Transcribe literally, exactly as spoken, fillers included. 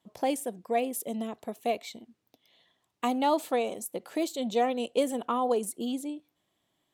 a place of grace and not perfection. I know, friends, the Christian journey isn't always easy.